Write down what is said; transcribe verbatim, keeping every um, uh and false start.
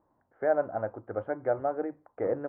فعلا انا كنت بشجع المغرب كأن